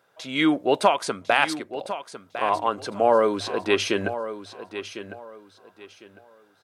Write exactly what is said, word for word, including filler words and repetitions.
To you, we'll talk some basketball. We'll talk some basketball uh, on tomorrow's uh, edition. On tomorrow's edition.